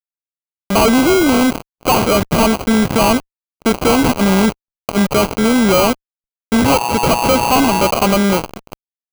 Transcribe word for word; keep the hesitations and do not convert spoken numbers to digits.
By using names such as Thompson John, Christian News, and Jocelyn Year, we hope to capture some of the common myths.